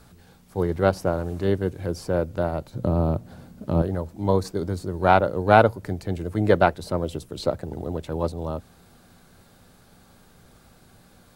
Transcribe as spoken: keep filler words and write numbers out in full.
fully address that. I mean, David has said that, uh, uh, you know, most, there's a, radi a radical contingent. If we can get back to Summers just for a second, in which I wasn't allowed.